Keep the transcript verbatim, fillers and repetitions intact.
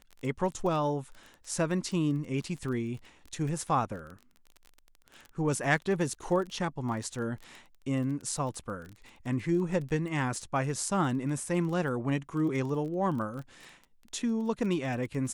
April twelfth, seventeen eighty-three, to his father, who was active as court chapelmeister in Salzburg, and who had been asked by his son in the same letter when it grew a little warmer to look in the attic and